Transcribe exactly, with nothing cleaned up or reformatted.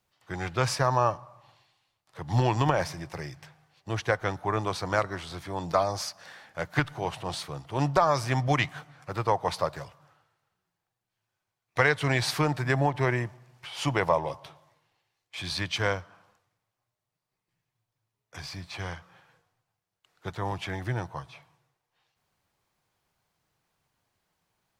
Când își dă seama că mult nu mai este de trăit. Nu știa că în curând o să meargă și o să fie un dans. Cât costă un sfânt? Un dans din buric. Atât a costat el. Prețul unui sfânt de multe ori subevaluat. Și zice, zice către un ucenic, vine încoace.